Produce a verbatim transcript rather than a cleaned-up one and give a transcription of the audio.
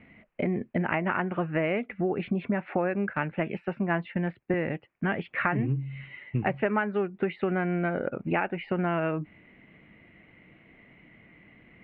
in, in eine andere Welt, wo ich nicht mehr folgen kann. Vielleicht ist das ein ganz schönes Bild. Ne? Ich kann, mhm. Mhm. als wenn man so durch so einen, ja, durch so eine